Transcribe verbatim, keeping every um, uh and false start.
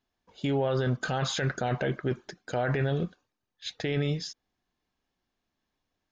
He was in constant contact with Cardinal Stienis.